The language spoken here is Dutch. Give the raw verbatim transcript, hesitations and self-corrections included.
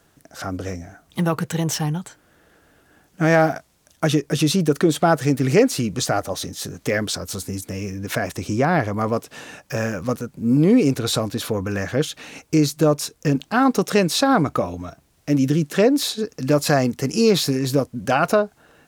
gaan brengen. En welke trends zijn dat? Nou ja, als je, als je ziet dat kunstmatige intelligentie bestaat al sinds, de term bestaat al sinds de vijftiger jaren. Maar wat, uh, wat het nu interessant is voor beleggers, is dat een aantal trends samenkomen. En die drie trends, dat zijn ten eerste is dat data